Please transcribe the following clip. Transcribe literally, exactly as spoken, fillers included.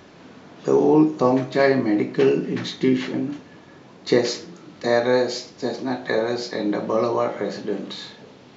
The old Thongchai Medical Institution, Chess Terrace, Chestnut Terrace and the Boulevard Residence.